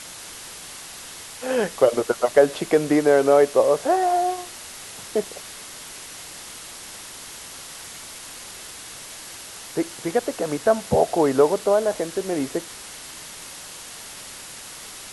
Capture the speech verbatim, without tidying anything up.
Cuando te toca el chicken dinner, ¿no? Y todos, ¡eh! Fí- Fíjate que a mí tampoco, y luego toda la gente me dice